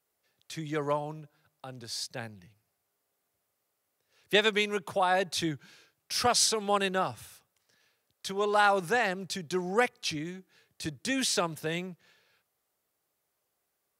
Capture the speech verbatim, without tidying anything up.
to your own understanding. Have you ever been required to trust someone enough to allow them to direct you to do something